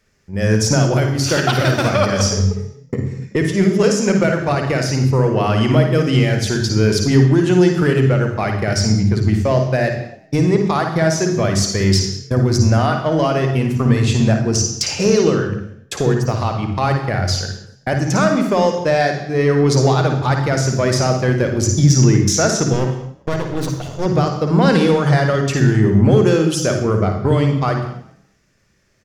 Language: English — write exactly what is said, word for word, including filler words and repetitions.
No, that's not why we started Better Podcasting. If you've listened to Better Podcasting for a while, you might know the answer to this. We originally created Better Podcasting because we felt that in the podcast advice space, there was not a lot of information that was tailored towards the hobby podcaster. At the time, we felt that there was a lot of podcast advice out there that was easily accessible, but it was all about the money or had ulterior motives that were about growing podcasts.